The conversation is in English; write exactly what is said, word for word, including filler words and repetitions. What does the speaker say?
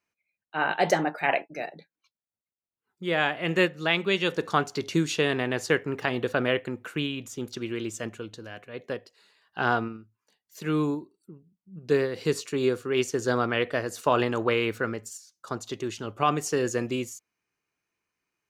uh, a democratic good. Yeah, and the language of the Constitution and a certain kind of American creed seems to be really central to that, right? That um, through the history of racism, America has fallen away from its constitutional promises, and these